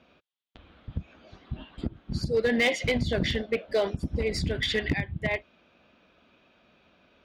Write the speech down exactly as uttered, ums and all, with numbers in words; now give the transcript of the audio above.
So the next instruction becomes the instruction at that